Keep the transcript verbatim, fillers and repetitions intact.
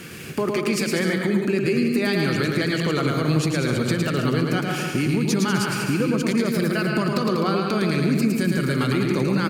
Porque Kiss F M cumple veinte años, veinte años con la mejor música de los ochenta, los noventa y mucho más. Y lo hemos querido celebrar por todo lo alto en el Withing Center de Madrid con una